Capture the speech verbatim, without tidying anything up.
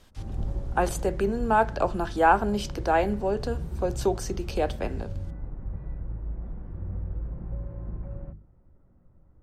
Als der Binnenmarkt auch nach Jahren nicht gedeihen wollte, vollzog sie die Kehrtwende.